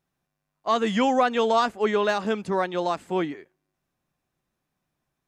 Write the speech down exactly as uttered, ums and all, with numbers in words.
Either you'll run your life or you'll allow Him to run your life for you.